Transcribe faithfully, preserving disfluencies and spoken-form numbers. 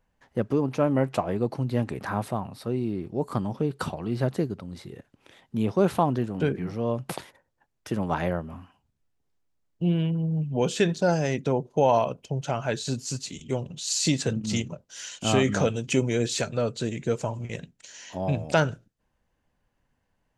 也不用专门找一个空间给它放，所以我可能会考虑一下这个东西。你会放这种，比如对，说这种玩意儿吗？嗯，我现在的话，通常还是自己用吸尘机嗯嘛，所以可嗯嗯能就没有想到这一个方面。嗯，哦，但